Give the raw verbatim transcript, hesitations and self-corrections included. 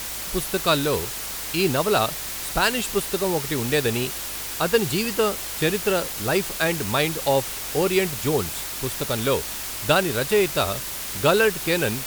పుస్తకాల్లో ఈ నవల స్పానిష్ పుస్తకం ఒకటి ఉండేదని, అతని జీవిత చరిత్ర life and mind of orient Jones పుస్తకంలో దాని రచయిత గలర్డ్ కెనన్